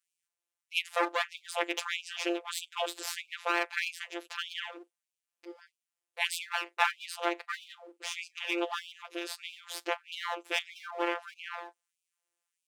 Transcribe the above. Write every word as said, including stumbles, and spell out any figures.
The infographic is like a transition that was supposed to signify a passage of time. As you read back, he's like, you know, she's getting away with this, and you know, step me on, baby, or whatever, you know.